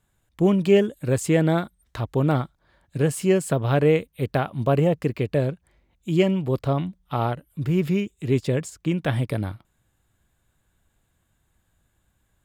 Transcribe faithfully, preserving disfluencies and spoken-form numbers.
ᱯᱩᱱᱜᱮᱞ ᱨᱟᱹᱥᱤᱭᱟᱱᱟᱜ ᱛᱷᱟᱯᱚᱱᱟᱜ ᱨᱟᱹᱥᱤᱭᱟᱹ ᱥᱚᱵᱷᱟᱨᱮ ᱮᱴᱟᱜ ᱵᱟᱨᱭᱟ ᱠᱨᱤᱠᱮᱴᱟᱨ ᱤᱭᱟᱱ ᱵᱳᱛᱷᱟᱢ ᱟᱨ ᱵᱷᱤ ᱵᱷᱤ ᱨᱤᱪᱟᱨᱰᱥ ᱠᱤᱱ ᱛᱟᱦᱮᱸ ᱠᱟᱱᱟ ᱾